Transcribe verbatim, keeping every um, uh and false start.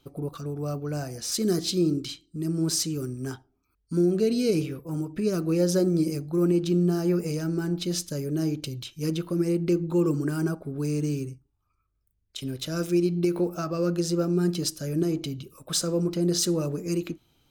ku lukalu lwa Bulaaya sinakindi ne mu nsi yonna. Mu ngeri eyo omupiira gwe yazannye eggulo ne ginnaayo eya Manchester United yagikomeredde ggoolo munaana ku bwereere. Kino kyaviiriddeko abawagizi ba Manchester United okusaba omutendesi waabwe Eric